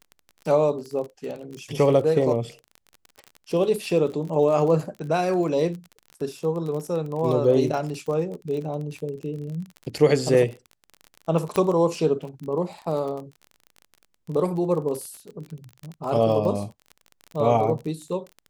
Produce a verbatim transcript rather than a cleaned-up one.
اه بالظبط، يعني مش مش شغلك متضايق فين خالص. اصلا؟ شغلي في شيراتون. هو هو ده أول عيب في الشغل، مثلا إن انه هو بعيد بعيد. عني شوية، بعيد عني شويتين يعني. بتروح أنا في ازاي؟ أنا في أكتوبر وهو في شيراتون. بروح آه، بروح بأوبر باص. عارف الأوبر باص؟ اه. اه بروح اه. بيه الصبح.